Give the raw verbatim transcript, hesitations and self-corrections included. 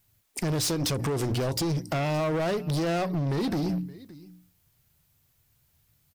Innocent until proven guilty. All right, yeah, maybe.